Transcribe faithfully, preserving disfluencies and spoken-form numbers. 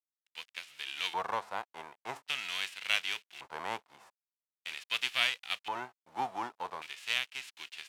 podcast del logo rosa en esto no es radio punto m x, en Spotify, Apple, Google o donde sea que escuches